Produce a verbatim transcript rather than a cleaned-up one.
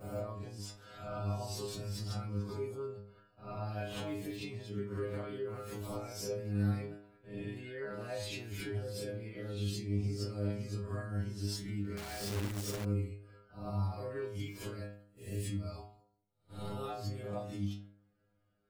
Um, it's uh, also spent some time with Cleveland. Uh, twenty fifteen has been a breakout year, one hundred five seventy-nine in a year. Last year, three hundred seventy yards receiving. He's a he's a burner. He's a speed guy. So he's somebody uh, a real deep threat, if you will. Uh, last thing about the